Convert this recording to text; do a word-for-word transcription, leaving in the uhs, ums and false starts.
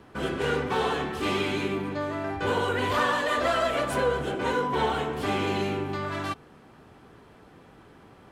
The newborn King. Glory, hallelujah to the newborn King.